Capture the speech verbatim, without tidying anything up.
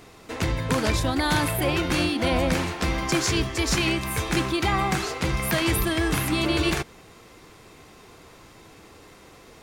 Ulaş ona sevgiyle, çeşit çeşit fikirler, sayısız yenilik.